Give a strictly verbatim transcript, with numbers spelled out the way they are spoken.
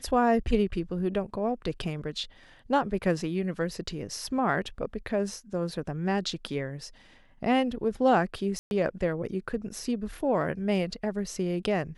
That's why I pity people who don't go up to Cambridge, not because the university is smart, but because those are the magic years. And with luck, you see up there what you couldn't see before and mayn't ever see again.